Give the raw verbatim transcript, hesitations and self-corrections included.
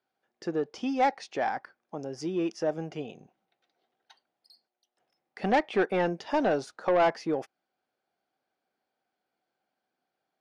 to the T X jack on the Z eight seventeen. Connect your antenna's coaxial